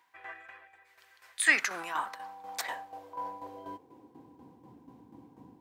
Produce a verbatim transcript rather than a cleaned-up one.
最重要的